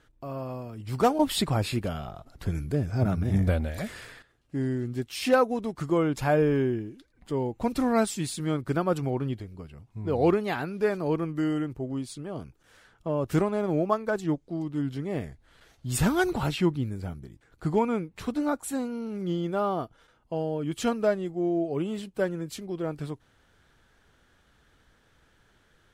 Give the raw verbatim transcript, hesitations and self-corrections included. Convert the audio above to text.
어, 유감없이 과시가 되는데, 사람의. 음, 네네. 그, 이제 취하고도 그걸 잘, 저, 컨트롤 할 수 있으면 그나마 좀 어른이 된 거죠. 근데 음. 어른이 안 된 어른들은 보고 있으면, 어, 드러내는 오만 가지 욕구들 중에 이상한 과시욕이 있는 사람들이. 그거는 초등학생이나, 어, 유치원 다니고 어린이집 다니는 친구들한테서